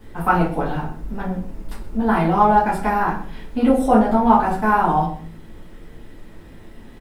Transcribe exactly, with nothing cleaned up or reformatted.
ฟังเหตุผลแล้วครับมันมันหลายรอบแล้วกัสก้านี่ทุกคนจะต้องรอกัสก้าเหรอ